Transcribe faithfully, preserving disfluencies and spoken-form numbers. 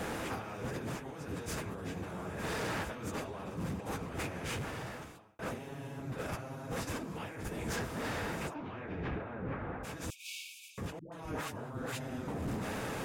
Uh, there was a disk conversion done on it. That was a lot of the bulk of my cache. And uh, just minor things. Minor things. Uh, this door lock firmware and